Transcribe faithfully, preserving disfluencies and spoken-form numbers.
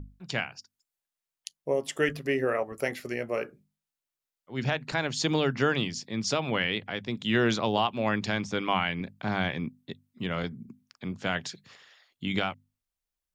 podcast. Well, it's great to be here, Albert. Thanks for the invite. We've had kind of similar journeys in some way. I think yours a lot more intense than mine. Uh, and, you know, in fact, you got